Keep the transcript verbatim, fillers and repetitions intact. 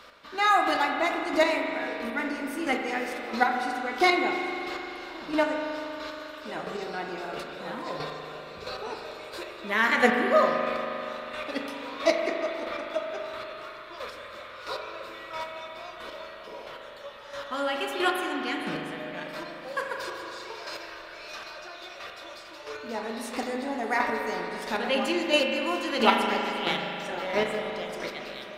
No, but like back in the day, in Run D M C, like they used to, rappers used to wear Kangol. You know, like, no, you have no idea what it is. No. Now I have a Google. Oh, I guess we don't see them dancing, I forgot. Yeah, they're just, they're doing the rapper thing. Just kind of they do, they, they will do the dance break at the end. So there is a little dance break at the end.